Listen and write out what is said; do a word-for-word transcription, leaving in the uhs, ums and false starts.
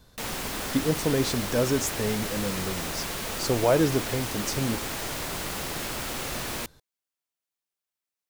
The inflammation does its thing and then leaves. So why does the pain continue?